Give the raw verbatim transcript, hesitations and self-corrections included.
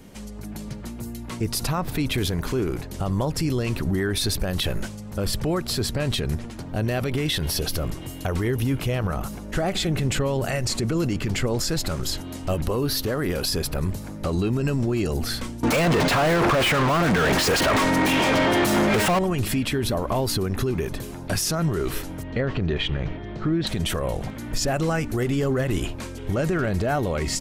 Its top features include a multi-link rear suspension, a sports suspension, a navigation system, a rear-view camera, traction control and stability control systems, a Bose stereo system, aluminum wheels, and a tire pressure monitoring system. The following features are also included: a sunroof, air conditioning, cruise control, satellite radio ready, leather and alloy